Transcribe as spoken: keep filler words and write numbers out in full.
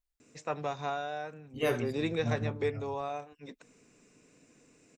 tambahan Iya gitu. bisa Jadi nggak hanya band benar-benar. doang gitu.